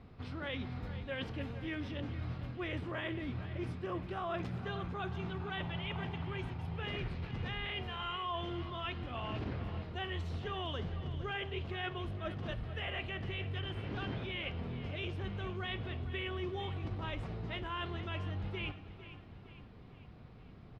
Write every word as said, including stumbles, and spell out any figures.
Tree, there is confusion. Where's Randy? He's still going, still approaching the ramp at ever-decreasing speeds. And oh my god, that is surely Randy Campbell's most pathetic attempt at a stunt yet. He's hit the ramp at barely walking pace and hardly makes a dent.